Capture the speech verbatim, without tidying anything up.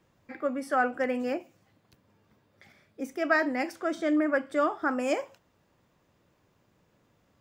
को भी सॉल्व करेंगे। इसके बाद नेक्स्ट क्वेश्चन में बच्चों हमें